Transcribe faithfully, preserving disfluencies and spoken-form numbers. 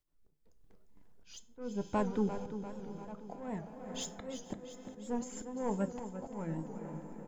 Что за подух такое? Что это за слово такое?